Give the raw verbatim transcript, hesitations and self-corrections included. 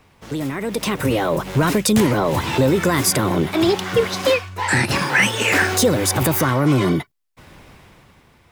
Leonardo DiCaprio, Robert De Niro, Lily Gladstone. Anita, you here? I am right here. Killers of the Flower Moon.